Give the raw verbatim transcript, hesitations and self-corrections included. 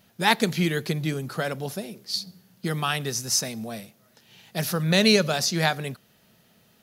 That computer can do incredible things. Your mind is the same way. And for many of us, you have an